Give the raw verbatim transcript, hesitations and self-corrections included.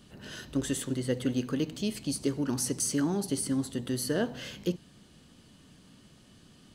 Donc ce sont des ateliers collectifs qui se déroulent en sept séances, des séances de deux heures. Et